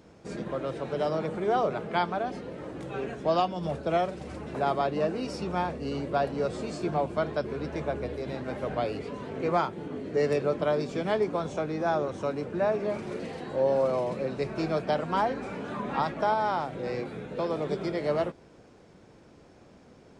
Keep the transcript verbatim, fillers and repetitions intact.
Con los operadores privados, las cámaras, eh, podamos mostrar la variadísima y valiosísima oferta turística que tiene nuestro país, que va desde lo tradicional y consolidado, sol y playa, o, o el destino termal, hasta eh, todo lo que tiene que ver